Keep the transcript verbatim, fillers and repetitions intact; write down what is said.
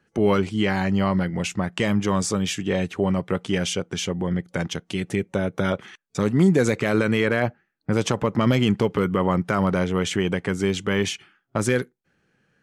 Paul hiánya, meg most már Cam Johnson is ugye egy hónapra kiesett, és abból még talán csak két hét telt el. Szóval, hogy mindezek ellenére ez a csapat már megint top ötben van támadásban és védekezésben, és azért